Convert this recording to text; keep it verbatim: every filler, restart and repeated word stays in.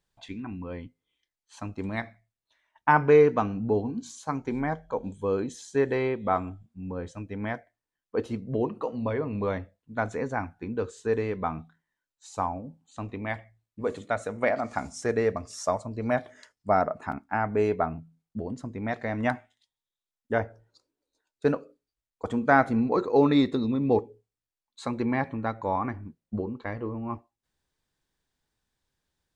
chính là mười xăng ti mét. a bê bằng bốn xăng ti mét cộng với xê đê bằng mười xăng ti mét. Vậy thì bốn cộng mấy bằng mười? Chúng ta dễ dàng tính được xê đê bằng sáu xăng ti mét. Vậy chúng ta sẽ vẽ đoạn thẳng xê đê bằng sáu xăng ti mét và đoạn thẳng a bê bằng bốn xăng ti mét các em nhé. Đây. Trên độ của chúng ta thì mỗi cái ô ni tương ứng với một xăng ti mét, chúng ta có này bốn cái đúng không?